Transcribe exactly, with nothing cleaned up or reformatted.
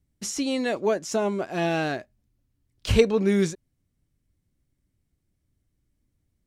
seen what some uh, cable news